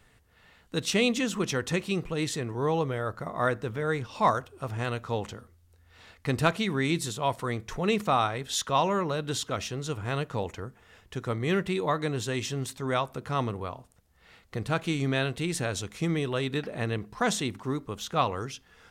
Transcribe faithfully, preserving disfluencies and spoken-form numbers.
The changes which are taking place in rural America are at the very heart of Hannah Coulter. Kentucky Reads is offering twenty-five scholar-led discussions of Hannah Coulter to community organizations throughout the Commonwealth. Kentucky Humanities has accumulated an impressive group of scholars